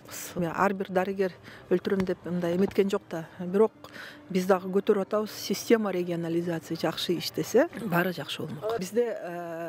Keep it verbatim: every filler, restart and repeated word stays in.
Ар бир дарыгер өлтүрөм деп мындай эметкен жок да. Бирок биз дагы көтөрүп атабыз, система регионализация жакшы иштесе, баары жакшы болмок. Бизде